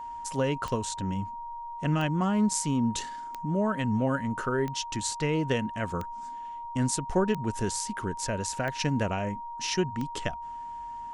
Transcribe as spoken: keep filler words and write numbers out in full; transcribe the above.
lay close to me, and my mind seemed more and more encouraged to stay than ever, and supported with a secret satisfaction that I should be kept.